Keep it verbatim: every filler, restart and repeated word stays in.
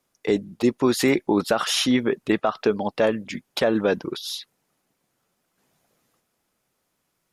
est déposé aux Archives départementales du Calvados.